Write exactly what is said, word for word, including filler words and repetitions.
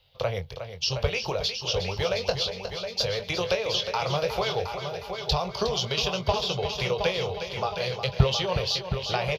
otra gente. Sus películas son muy violentas. Se ven tiroteos, armas de fuego. Tom Cruise, Mission Impossible, tiroteo, explosiones. La gente